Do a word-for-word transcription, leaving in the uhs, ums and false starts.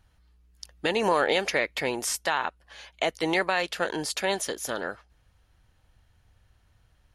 Many more Amtrak trains stop at the nearby Trenton's Transit Center.